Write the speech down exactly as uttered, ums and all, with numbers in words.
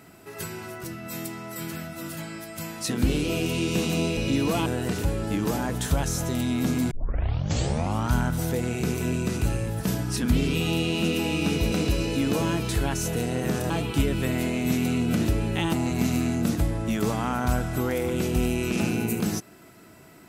To me, you are, you are trusting our faith. To me, you are trusted, are giving, and you are grace.